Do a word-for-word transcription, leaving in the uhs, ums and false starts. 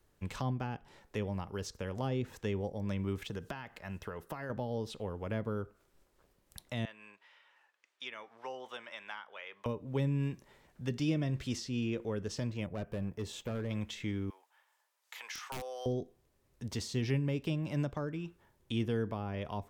in combat. They will not risk their life. They will only move to the back and throw fireballs or whatever, and, you know, roll them in that way. But when the D M N P C or the sentient weapon is starting to control decision making in the party, either by offering